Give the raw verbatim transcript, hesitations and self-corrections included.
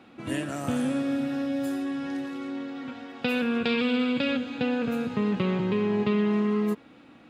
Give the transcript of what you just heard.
And I